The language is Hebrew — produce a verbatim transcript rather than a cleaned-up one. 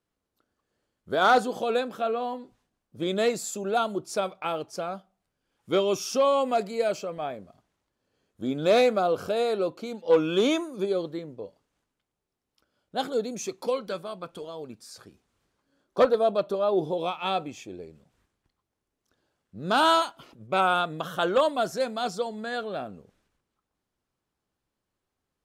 ואז הוא חולם חלום, והנה סולם מוצב ארצה, וראשו מגיע השמיימה. והנה מלכי אלוקים עולים ויורדים בו. אנחנו יודעים שכל דבר בתורה הוא נצחי. כל דבר בתורה הוא הוראה בשבילנו. מה בחלום הזה, מה זה אומר לנו?